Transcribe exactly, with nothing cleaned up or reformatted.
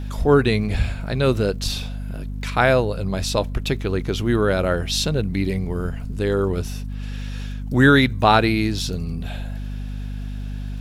recording, I know that uh, Kyle and myself particularly, because we were at our synod meeting, were there with wearied bodies and